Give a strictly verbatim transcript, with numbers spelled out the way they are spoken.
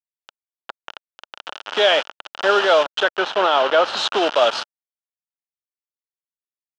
Okay, here we go. Check this one out. We got us a school bus.